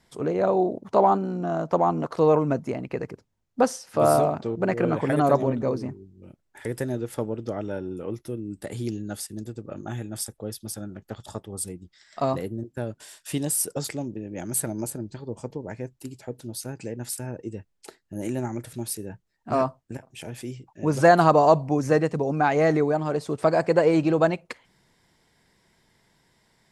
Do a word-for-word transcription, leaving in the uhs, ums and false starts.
مسؤوليه، وطبعا طبعا اقتداره المادي يعني كده كده. بس بالظبط. فربنا يكرمنا وحاجة كلنا يا رب تانية ونتجوز يعني. برضو، حاجة تانية أضيفها برضو على اللي قلته، التأهيل النفسي، إن أنت تبقى مؤهل نفسك كويس مثلا إنك تاخد خطوة زي دي. اه. لأن أنت في ناس أصلا بي- يعني مثلا مثلا بتاخد الخطوة وبعد كده تيجي تحط نفسها تلاقي نفسها إيه ده، أنا إيه اللي أنا عملته في نفسي ده، لا اه. لا مش عارف إيه، آه، وازاي انا ضغط. هبقى اب، وازاي دي تبقى ام عيالي، ويا نهار اسود فجاه كده ايه يجي له بانيك.